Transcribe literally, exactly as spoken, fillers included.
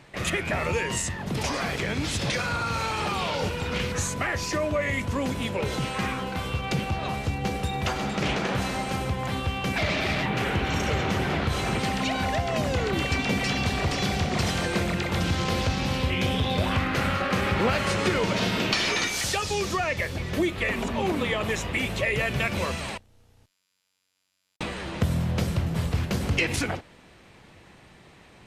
Kick out of this! Dragons, go! Smash your way through evil! Let's do it! Double Dragon! Weekends only on this B K N network! It's an...